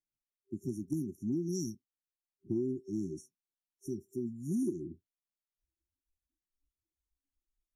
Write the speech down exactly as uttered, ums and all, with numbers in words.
Because again, if you're not, who is? So for you,